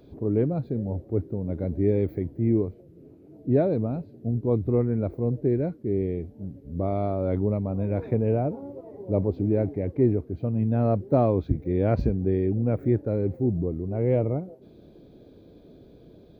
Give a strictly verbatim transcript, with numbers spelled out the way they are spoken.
problemas, hemos puesto una cantidad de efectivos y además un control en las fronteras que va de alguna manera a generar la posibilidad que aquellos que son inadaptados y que hacen de una fiesta del fútbol una guerra,